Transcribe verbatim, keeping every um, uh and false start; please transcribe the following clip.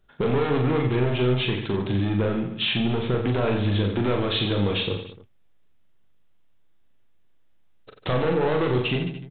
Ben ne oldu biliyor musun? Benim canım çekti o diziyi. Ben şimdi mesela bir daha izleyeceğim. Bir daha başlayacağım baştan. Tamam, ona da bakayım.